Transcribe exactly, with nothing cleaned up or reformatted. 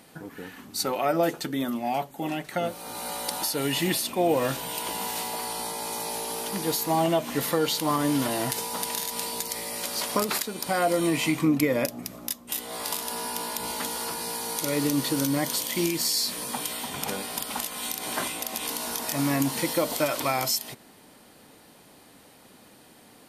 Okay. So I like to be in lock when I cut. So as you score, you just line up your first line there, as close to the pattern as you can get, right into the next piece, okay. And then pick up that last piece.